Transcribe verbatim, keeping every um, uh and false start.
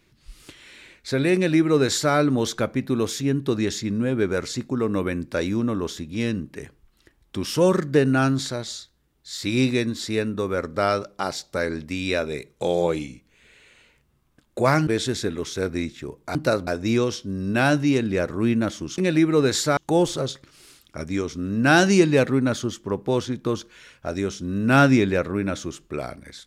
Se lee en el libro de Salmos, capítulo ciento diecinueve, versículo noventa y uno, lo siguiente: tus ordenanzas siguen siendo verdad hasta el día de hoy. ¿Cuántas veces se los he dicho? A Dios nadie le arruina sus... En el libro de Salmos, cosas, a Dios nadie le arruina sus propósitos, a Dios nadie le arruina sus planes.